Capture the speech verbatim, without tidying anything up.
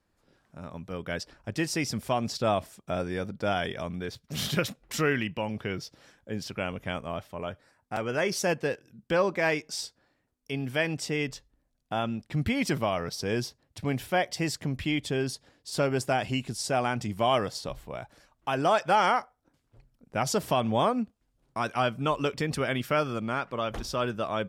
uh, on Bill Gates. I did see some fun stuff uh, the other day on this just truly bonkers Instagram account that I follow, uh, where they said that Bill Gates invented um, computer viruses to infect his computers so as that he could sell antivirus software. I like that. That's a fun one. I, I've not looked into it any further than that, but I've decided that I